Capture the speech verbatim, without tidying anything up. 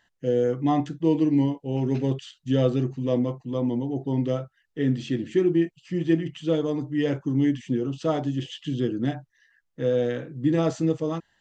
E, mantıklı olur mu o robot cihazları kullanmak, kullanmamak, o konuda endişeliyim. Şöyle bir iki yüz elli üç yüz hayvanlık bir yer kurmayı düşünüyorum. Sadece süt üzerine. E, binasını falan